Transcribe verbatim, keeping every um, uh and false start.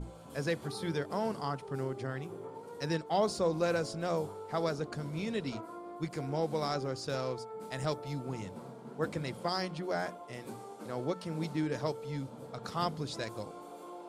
as they pursue their own entrepreneurial journey. And then also let us know how as a community we can mobilize ourselves and help you win. Where can they find you at? And you know, what can we do to help you accomplish that goal?